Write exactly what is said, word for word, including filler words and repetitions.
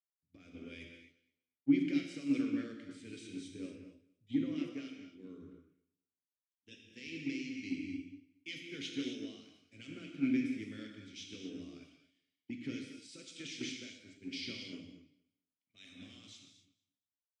By the way, we've got some that are American citizens still. Do you know I've gotten word that they may be, if they're still alive, and I'm not convinced the Americans are still alive, because such disrespect has been shown by Hamas,